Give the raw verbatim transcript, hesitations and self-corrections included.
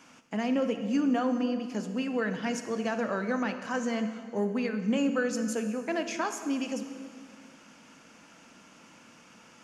And I know that you know me because we were in high school together, or you're my cousin, or we're neighbors, and so you're going to trust me because